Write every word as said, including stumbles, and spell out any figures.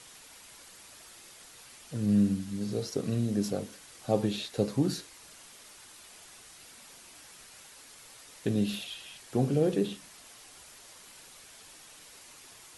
Hm, wieso hast du "hm" gesagt? Habe ich Tattoos? Bin ich dunkelhäutig?